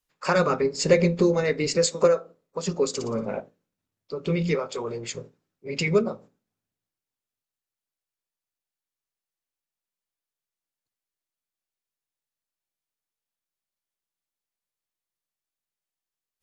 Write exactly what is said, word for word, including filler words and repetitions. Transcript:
খারাপ ভাবে, সেটা কিন্তু মানে বিশ্লেষণ করা প্রচুর কষ্টকর হয়ে দাঁড়ায়। তো তুমি কি ভাবছো বলে এই বিষয়ে? আমি ঠিক বললাম?